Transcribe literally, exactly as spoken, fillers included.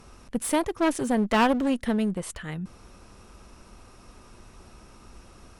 But Santa Claus is undoubtedly coming this time.